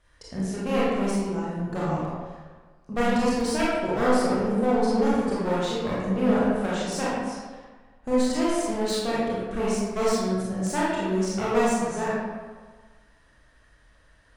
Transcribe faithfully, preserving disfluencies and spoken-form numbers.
and severe prison life in God. But it is respectful also in the forms and methods of worship of the newer and fresher sects, whose tastes in respect of priests, vestments, and sanctuaries are less exact.